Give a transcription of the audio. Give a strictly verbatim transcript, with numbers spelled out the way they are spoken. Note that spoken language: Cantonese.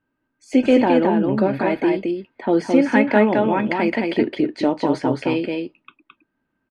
司機大佬唔該快啲，頭先喺九龍灣啟德橋跌咗部手機